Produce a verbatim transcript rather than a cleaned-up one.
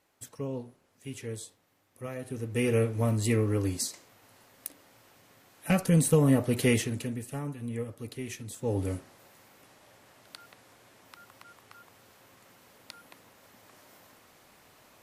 Scroll features prior to the Beta one point zero release. After installing application, it can be found in your Applications folder.